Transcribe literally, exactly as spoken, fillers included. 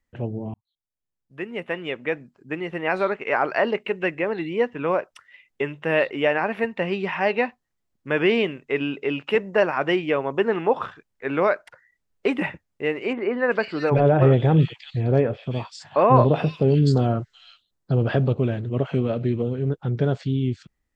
طب. دنيا تانية بجد، دنيا تانية. عايز اقول لك على الاقل الكبده الجملي ديت اللي هو انت يعني عارف انت هي حاجه ما بين ال... الكبده العاديه وما بين المخ، اللي هو ايه ده يعني، ايه ايه اللي انا باكله ده لا لا، هي ومش- جامدة، هي رايقة الصراحة. أنا اه. بروح أصلا يوم لما بحب أكلها يعني، بروح يبقى بيبقى يوم عندنا في